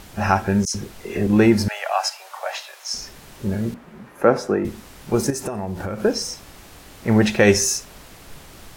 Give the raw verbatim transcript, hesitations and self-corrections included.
that happens, it leaves me asking questions. You know, firstly, was this done on purpose? In which case,